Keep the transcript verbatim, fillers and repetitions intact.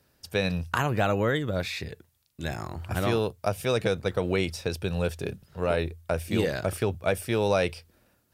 It's been. I don't gotta worry about shit now. I, I feel. Don't. I feel like a like a weight has been lifted. Right. I feel. Yeah. I feel. I feel like